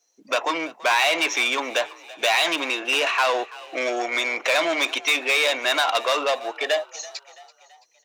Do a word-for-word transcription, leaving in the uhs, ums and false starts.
باكون بعاني في اليوم ده، بعاني من الريحة و- ومن كلامهم الكتير ليا ان انا اجرب وكده.